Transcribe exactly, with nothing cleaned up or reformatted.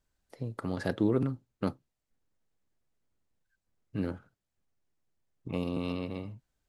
Sí, como Saturno. No, no. Eh,